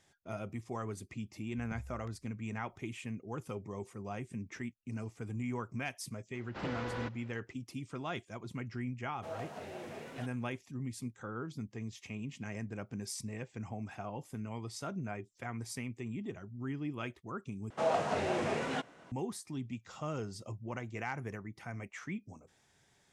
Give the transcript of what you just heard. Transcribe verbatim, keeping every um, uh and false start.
uh, before I was a P T. And then I thought I was going to be an outpatient ortho bro for life and treat, you know, for the New York Mets, my favorite team. I was going to be their P T for life. That was my dream job, right? And then life threw me some curves and things changed. And I ended up in a S N F and home health. And all of a sudden I found the same thing you did. I really liked working with mostly because of what I get out of it every time I treat one of them.